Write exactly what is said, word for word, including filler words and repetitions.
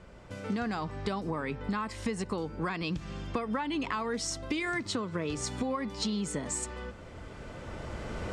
No, no, don't worry. Not physical running, but running our spiritual race for Jesus.